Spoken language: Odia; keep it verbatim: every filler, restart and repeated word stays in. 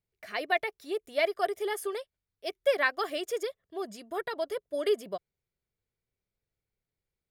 ଖାଇବାଟା କିଏ ତିଆରି କରିଥିଲା ଶୁଣେ? ଏତେ ରାଗ ହେଇଛି ଯେ ମୋ' ଜିଭଟା ବୋଧେ ପୋଡ଼ିଯିବ ।